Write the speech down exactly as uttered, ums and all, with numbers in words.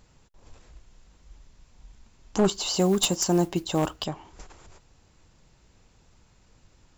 пусть все учатся на пятерки